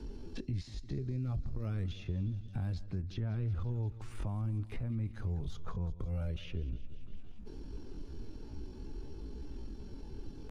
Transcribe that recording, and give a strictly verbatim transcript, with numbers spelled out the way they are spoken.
is still in operation as the Jayhawk Fine Chemicals Corporation.